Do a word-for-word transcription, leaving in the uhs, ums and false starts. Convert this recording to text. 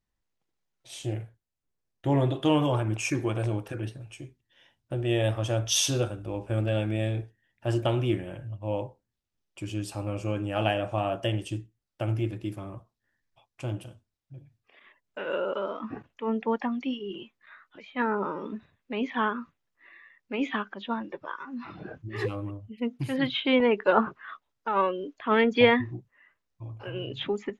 是多伦多，多伦多我还没去过，但是我特别想去。那边好像吃的很多，朋友在那边他是当地人，然后就是常常说你要来的话，带你去当地的地方转转。嗯呃，多伦多当地好像没啥没啥可转的吧，没想到就是去那个嗯唐人街，哦，唐人嗯，街除此